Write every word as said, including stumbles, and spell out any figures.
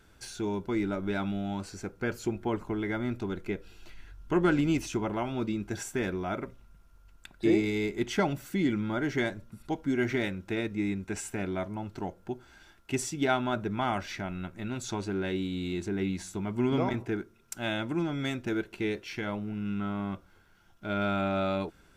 Adesso poi l'abbiamo, si è perso un po' il collegamento perché proprio all'inizio parlavamo di Interstellar. Sì. E, e c'è un film recente, un po' più recente eh, di Interstellar, non troppo, che si chiama The Martian, e non so se l'hai, se l'hai visto, ma è venuto, no. in mente, eh, è venuto in mente perché c'è un uh,